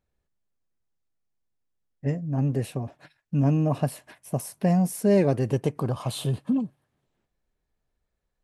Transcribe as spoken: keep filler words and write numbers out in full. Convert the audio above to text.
え、なんでしょう。何の橋、サスペンス映画で出てくる橋。